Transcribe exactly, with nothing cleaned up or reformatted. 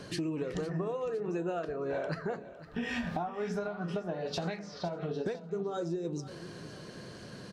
शुरू हो जाता है, बहुत ही मजेदार है वो यार। हाँ वो इस तरह मतलब है अचानक स्टार्ट हो जाता है एकदम। आज